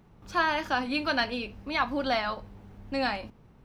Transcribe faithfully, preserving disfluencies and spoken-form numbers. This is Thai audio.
ใช่ค่ะยิ่งกว่านั้นอีกไม่อยากพูดแล้วเหนื่อย